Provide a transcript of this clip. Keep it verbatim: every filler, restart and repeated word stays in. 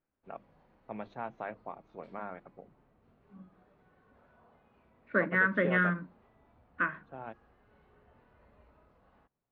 แบบธรรมชาติซ้ายขวาสวยมากเลยครับผมสวยงาเราก็จะมสวยงามเที่ยวแบบค่ะใช่